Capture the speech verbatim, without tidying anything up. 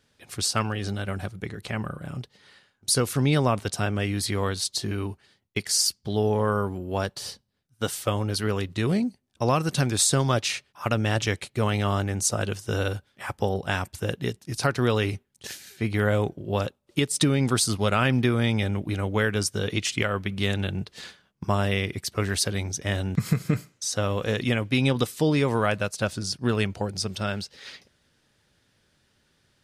And for some reason, I don't have a bigger camera around. So for me, a lot of the time I use yours to explore what the phone is really doing. A lot of the time there's so much auto magic going on inside of the Apple app that it, it's hard to really figure out what it's doing versus what I'm doing. And, you know, where does the H D R begin and my exposure settings end? So, uh, you know, being able to fully override that stuff is really important sometimes.